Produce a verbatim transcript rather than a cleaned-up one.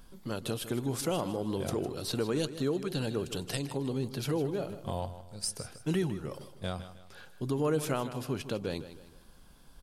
Men att jag skulle gå fram om de ja. frågade. Så det var jättejobbigt den här gudstjänsten. Tänk om de inte frågar. Ja, just det. Men det gjorde de. Ja. Och då var det fram på första bänk.